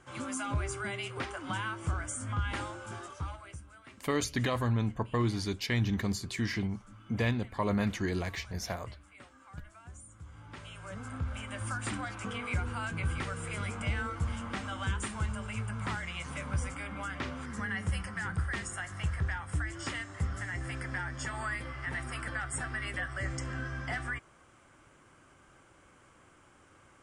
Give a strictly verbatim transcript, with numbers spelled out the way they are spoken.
He was always ready with a laugh or a smile. Always willing. First, the government proposes a change in constitution, then a parliamentary election is held. He would be the first one to give you a hug if you were feeling down, and the last one to leave the party if it was a good one. When I think about Chris, I think about friendship, and I think about joy, and I think about somebody that lived every